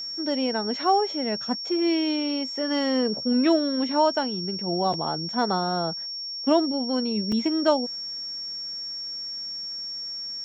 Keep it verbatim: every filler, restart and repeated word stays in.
사람들이랑 샤워실을 같이 쓰는 공용 샤워장이 있는 경우가 많잖아. 그런 부분이 위생적